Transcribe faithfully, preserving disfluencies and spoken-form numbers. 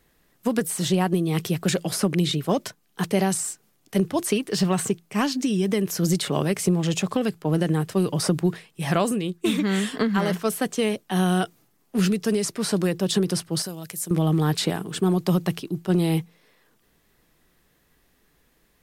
vôbec žiadny nejaký akože osobný život. A teraz ten pocit, že vlastne každý jeden cudzí človek si môže čokoľvek povedať na tvoju osobu, je hrozný. Uh-huh, uh-huh. Ale v podstate uh, už mi to nespôsobuje to, čo mi to spôsobovalo, keď som bola mladšia. Už mám od toho taký úplne